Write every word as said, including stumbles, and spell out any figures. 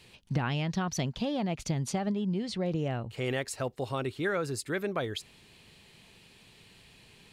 Diane Thompson, K N X ten seventy News Radio. K N X Helpful Honda Heroes is driven by your